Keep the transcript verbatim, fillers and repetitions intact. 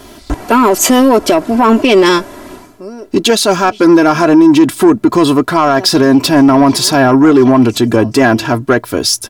It just so happened that I had an injured foot because of a car accident, and I want to say I really wanted to go down to have breakfast.